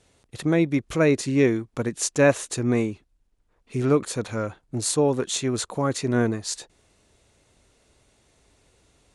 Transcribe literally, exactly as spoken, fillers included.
It may be play to you, but it's death to me." He looked at her and saw that she was quite in earnest.